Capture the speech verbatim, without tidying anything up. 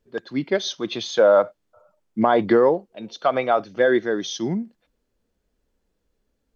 the Tweakers, which is uh, my girl, and it's coming out very, very soon.